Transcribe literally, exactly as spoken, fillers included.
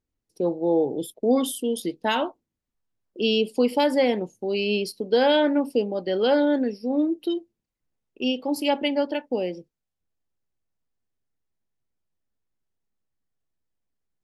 que eu vou, os cursos e tal. E fui fazendo, fui estudando, fui modelando junto e consegui aprender outra coisa.